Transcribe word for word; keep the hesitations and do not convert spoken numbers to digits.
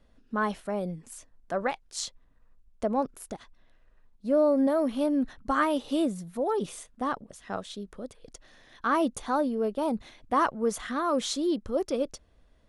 My friends, the wretch, the monster, you'll know him by his voice. That was how she put it. I tell you again, that was how she put it.